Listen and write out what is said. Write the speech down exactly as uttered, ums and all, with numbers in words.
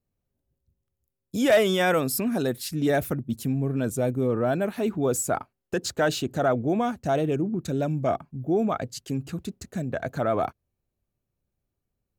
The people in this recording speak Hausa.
Iyayen yaron sun halarci liyafar bikin murnar zagayowar ranar haihuwarsa ta cika shekara goma tare da rubuta lamba goma a cikin kyaututtukan da aka raba.